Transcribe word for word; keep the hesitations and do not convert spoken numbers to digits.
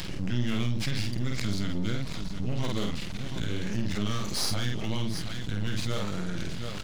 dünyanın çeşitli merkezlerinde bu kadar e, imkana sahip olan e, mesela